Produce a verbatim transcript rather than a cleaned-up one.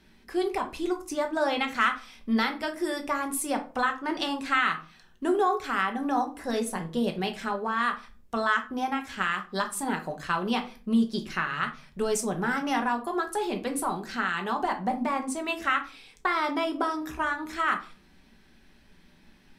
ขึ้นกับพี่ลูกเจี๊ยบเลยนะคะนั่นก็คือการเสียบปลั๊กนั่นเองค่ะน้องๆค่ะน้องๆเคยสังเกตไหมคะว่าปลั๊กเนี่ยนะคะลักษณะของเขาเนี่ยมีกี่ขาโดยส่วนมากเนี่ยเราก็มักจะเห็นเป็นสองขาเนาะแบบแบนๆใช่ไหมคะแต่ในบางครั้งค่ะ